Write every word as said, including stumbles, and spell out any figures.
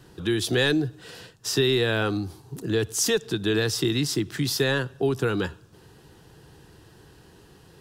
Deux semaines, c'est euh, le titre de la série, c'est « Puissant autrement ».